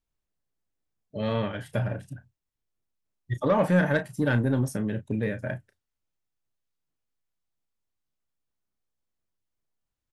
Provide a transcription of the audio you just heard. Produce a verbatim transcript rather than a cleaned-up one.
اه عرفتها عرفتها. بيطلعوا فيها رحلات كتير عندنا مثلا من الكلية ساعات.